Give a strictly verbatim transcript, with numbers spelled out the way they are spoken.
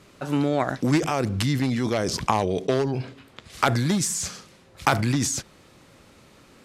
more. We are giving you guys our all, at least, at least